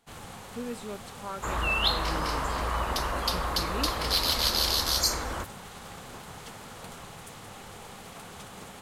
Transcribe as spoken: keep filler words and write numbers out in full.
Who is your target audience?